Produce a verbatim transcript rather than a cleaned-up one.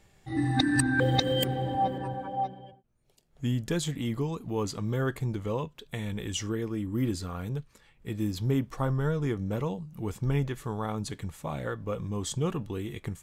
The Desert Eagle was American developed and Israeli redesigned. It is made primarily of metal with many different rounds it can fire, but most notably it can